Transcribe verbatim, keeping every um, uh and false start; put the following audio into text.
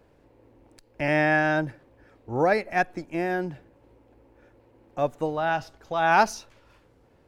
And right at the end of the last class,